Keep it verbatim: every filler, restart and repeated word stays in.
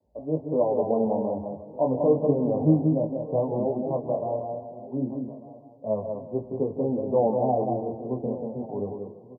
This is all the blame on the, on the coach and the who's next. So what we talked about last week, uh, just because things are going bad, we're looking at people to